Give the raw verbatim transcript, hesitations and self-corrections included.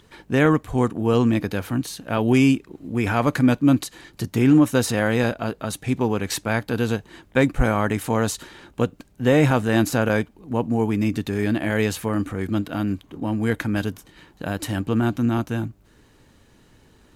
Their report will make a difference. Uh, we we have a commitment to dealing with this area as, as people would expect. It is a big priority for us, but they have then set out what more we need to do in areas for improvement, and when we're committed uh, to implementing that then.